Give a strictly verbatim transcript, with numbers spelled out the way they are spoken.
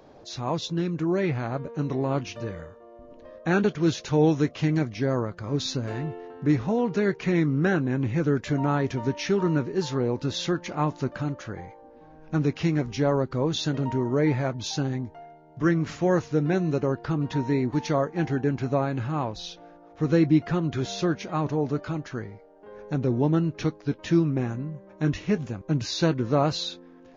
house named Rahab, and lodged there. And it was told the king of Jericho, saying, Behold, there came men in hither tonight of the children of Israel to search out the country. And the king of Jericho sent unto Rahab, saying, Bring forth the men that are come to thee, which are entered into thine house, for they be come to search out all the country. And the woman took the two men, and hid them, and said thus,